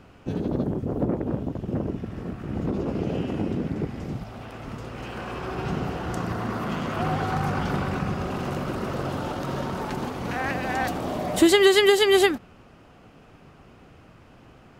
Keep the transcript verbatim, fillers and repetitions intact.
조심 조심 조심 조심.